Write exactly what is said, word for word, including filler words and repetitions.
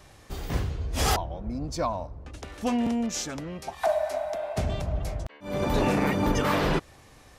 好，名叫封神榜。